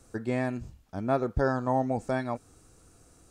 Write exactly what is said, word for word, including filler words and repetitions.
Again, another paranormal thing.